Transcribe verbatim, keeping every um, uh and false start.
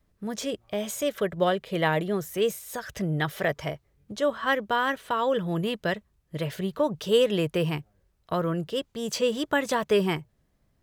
मुझे ऐसे फुटबॉल खिलाड़ियों से सख्त नफरत है जो हर बार फाउल होने पर रेफरी को घेर लेते हैं और उनके पीछे ही पड़ जाते हैं।